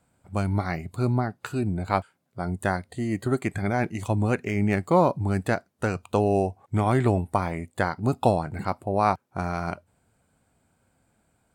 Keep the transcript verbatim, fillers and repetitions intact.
ใหม่ๆเพิ่มมากขึ้นนะครับหลังจากที่ธุรกิจทางด้านอีคอมเมิร์ซเองเนี่ยก็เหมือนจะเติบโตน้อยลงไปจากเมื่อก่อนนะครับเพราะว่า